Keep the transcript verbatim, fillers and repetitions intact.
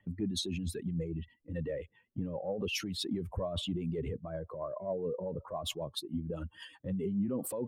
of good decisions that you made in a day. You know, all the streets that you've crossed, you didn't get hit by a car, all the, all the crosswalks that you've done. And, and you don't focus